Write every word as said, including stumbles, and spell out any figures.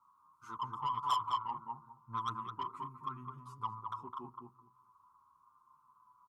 Je comprends votre argument, ne voyez aucune polémique dans mon propos.